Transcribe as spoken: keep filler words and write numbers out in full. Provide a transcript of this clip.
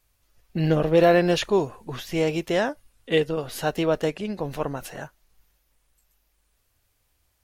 Norberaren esku guztia egitea edo zati batekin konformatzea.